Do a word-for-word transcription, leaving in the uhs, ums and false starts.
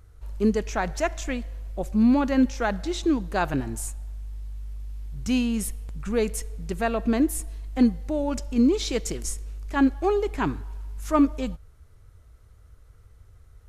In the trajectory of modern traditional governance, these great developments and bold initiatives can only come from a